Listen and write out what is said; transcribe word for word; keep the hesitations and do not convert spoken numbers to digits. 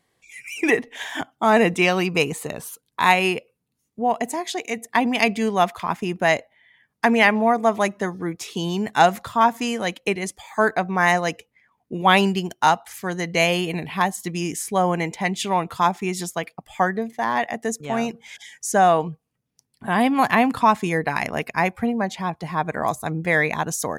on a daily basis. I, well, it's actually, it's, I mean, I do love coffee, but I mean, I more love like the routine of coffee. Like it is part of my like winding up for the day, and it has to be slow and intentional, and coffee is just like a part of that at this yeah. point. So I'm I'm coffee or die. Like I pretty much have to have it, or else I'm very out of sorts.